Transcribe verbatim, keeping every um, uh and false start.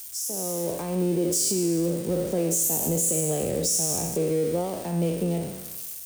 So I needed to replace that missing layer. So I figured, well, I'm making a